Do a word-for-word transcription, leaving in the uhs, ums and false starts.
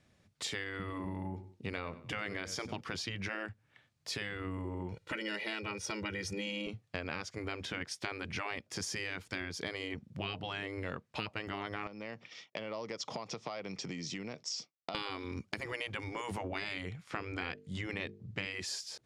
to, you know, doing a simple procedure, to putting your hand on somebody's knee and asking them to extend the joint to see if there's any wobbling or popping going on in there. And it all gets quantified into these units. Um, I think we need to move away from that unit-based